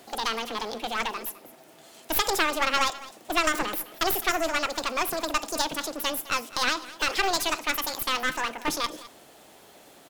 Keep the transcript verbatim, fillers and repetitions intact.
the data and learn from it and improve your algorithms. The second challenge we want to highlight is around lawfulness. And this is probably the one that we think of most when we think about the key data protection concerns of A I. Um, how do we make sure that the processing is fair and lawful and proportionate?